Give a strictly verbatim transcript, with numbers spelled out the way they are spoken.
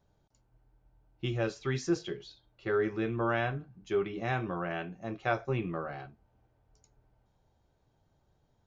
He has three sisters: Carrie Lynn Moran, Jodi Ann Moran, and Kathleen Moran.